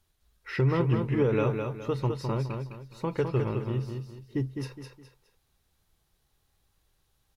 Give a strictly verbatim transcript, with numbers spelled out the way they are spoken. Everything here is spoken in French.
Chemin du Buala, soixante-cinq, cent quatre-vingt-dix Hitt